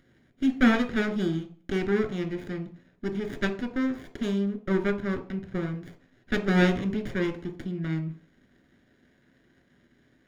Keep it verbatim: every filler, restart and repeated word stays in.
He thought of how he, Gabriel Anderson, with his spectacles, cane, overcoat, and plumes, had lied and betrayed fifteen men.